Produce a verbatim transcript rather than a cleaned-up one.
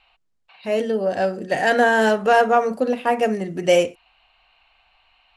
حلو أوي. لا انا بقى بعمل كل حاجة من البداية.